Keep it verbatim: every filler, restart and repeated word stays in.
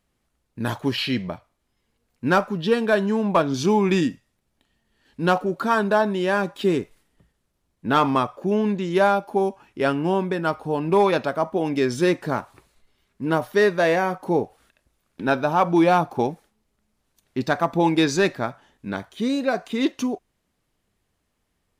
na kushiba na kujenga nyumba nzuri na kukaa ndani yake, na makundi yako ya ng'ombe na kondoo yatakapoongezeka, na fedha yako na dhahabu yako itakapoongezeka, na kila kitu